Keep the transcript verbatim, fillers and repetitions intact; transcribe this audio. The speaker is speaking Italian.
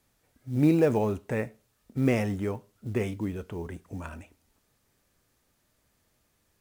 mille volte meglio dei guidatori umani.